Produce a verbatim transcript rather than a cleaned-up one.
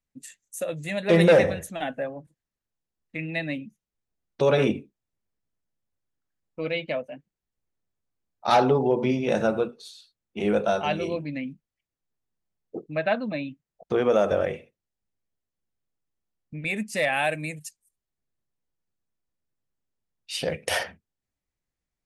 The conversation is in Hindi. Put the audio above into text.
सब्जी मतलब टिंडे। वेजिटेबल्स में आता है वो। टिंडे नहीं। तोरई। तोरई क्या होता है? आलू गोभी ऐसा कुछ। यही बता दे आलू यही। गोभी नहीं। बता दूं मैं ही? तो ही बता दे भाई। मिर्च है यार, मिर्च। शिट।